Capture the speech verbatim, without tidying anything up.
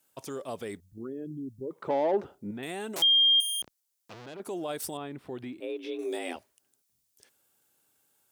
Author of a brand new book called Man, a Medical Lifeline for the Aging Male.